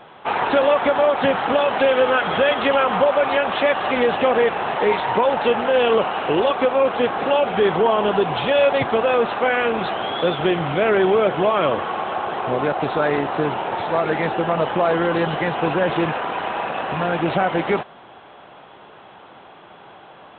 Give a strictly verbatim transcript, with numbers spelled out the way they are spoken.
To Lokomotiv Plovdiv, and that Benjamin Bobanyanchevsky has got it. It's Bolton nil, Lokomotiv Plovdiv one, and the journey for those fans has been very worthwhile. Well, you have to say it's uh, slightly against the run of play, really, and against possession. The manager's happy. Good.